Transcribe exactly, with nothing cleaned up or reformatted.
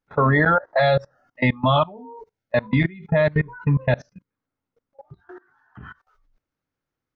career as a model and beauty pageant contestant.